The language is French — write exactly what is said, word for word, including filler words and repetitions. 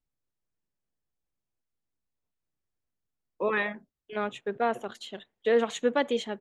Ouais. Non, tu peux pas sortir. Genre, tu peux pas t'échapper.